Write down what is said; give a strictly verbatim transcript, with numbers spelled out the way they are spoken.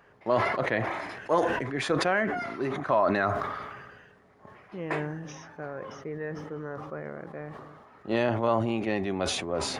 Well, okay. Well, if you're so tired, we can call it now. Yeah, so, see, there's the player right there. Yeah, well, he ain't gonna do much to us.